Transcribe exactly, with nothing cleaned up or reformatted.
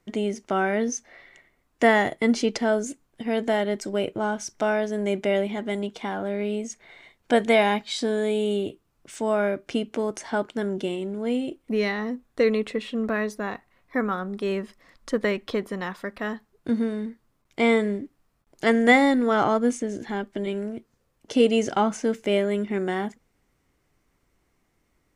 these bars that, and she tells her that it's weight loss bars and they barely have any calories, but they're actually for people to help them gain weight. Yeah, they're nutrition bars that her mom gave to the kids in Africa. Mm-hmm. And and then while all this is happening, Katie's also failing her math.